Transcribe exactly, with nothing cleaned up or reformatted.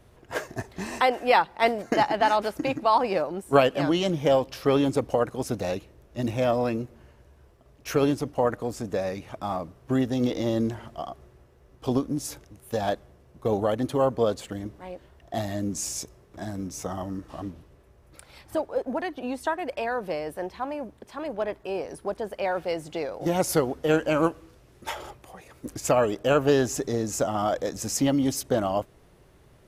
And yeah, and th that'll just speak volumes. Right, yeah. And we inhale trillions of particles a day, inhaling trillions of particles a day, uh, breathing in uh, pollutants that go right into our bloodstream. Right. And, and um, um, so what did you started AirViz, and tell me, tell me what it is. What does AirViz do? Yeah, so Air, Air, boy, sorry, AirViz is, uh, is a C M U spinoff.